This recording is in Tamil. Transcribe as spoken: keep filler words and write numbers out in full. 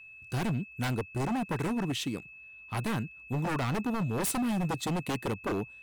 தரம் நாங்க பெருமைப்படுற ஒரு விஷயம். அதான் உங்களோட அனுபவம் மோசமா இருந்துச்சுன்னு கேக்குறப்போ